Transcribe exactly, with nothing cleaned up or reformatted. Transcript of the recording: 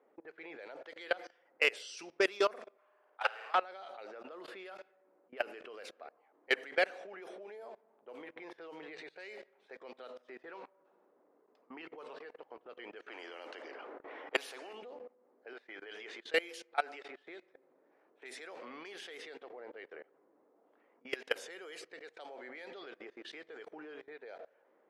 definida en Antequera es superior al de Málaga, al de Andalucía y al de toda España. El primer julio-junio dos mil quince dos mil dieciséis se, se hicieron mil cuatrocientos contratos indefinidos en Antequera. El segundo, es decir, del dieciséis al diecisiete, se hicieron mil seiscientos cuarenta y tres. Y el tercero, este que estamos viviendo, del diecisiete de julio del diecisiete a